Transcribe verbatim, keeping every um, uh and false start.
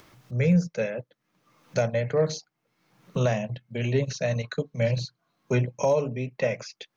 means that the network's land, buildings and equipment will all be taxed.